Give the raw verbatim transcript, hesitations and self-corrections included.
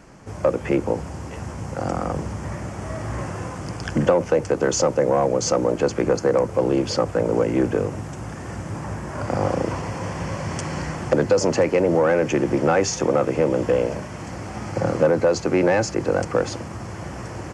other people. Um, don't think that there's something wrong with someone just because they don't believe something the way you do. Um, and it doesn't take any more energy to be nice to another human being uh, than it does to be nasty to that person.